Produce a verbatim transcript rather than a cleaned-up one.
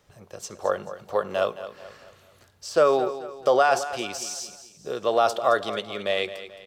I think that's important, important note. So the last piece, the, the last argument you make